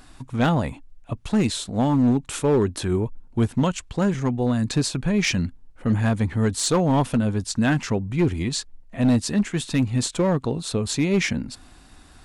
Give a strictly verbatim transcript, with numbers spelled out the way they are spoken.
Valley, a place long looked forward to, with much pleasurable anticipation, from having heard so often of its natural beauties and its interesting historical associations.